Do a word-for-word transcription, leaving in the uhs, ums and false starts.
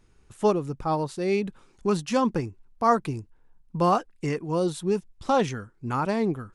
The foot of the palisade was jumping, barking, but it was with pleasure, not anger.